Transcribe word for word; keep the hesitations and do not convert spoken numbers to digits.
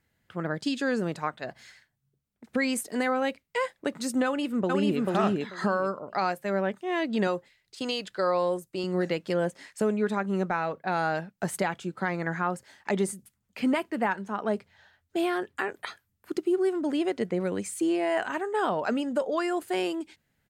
to one of our teachers and we talked to a priest and they were like, eh, like just no one even believed, no one even believed huh. her or us. They were like, yeah, you know, teenage girls being ridiculous. So when you were talking about uh, a statue crying in her house, I just connected that and thought like, man, I, do people even believe it? Did they really see it? I don't know. I mean, the oil thing,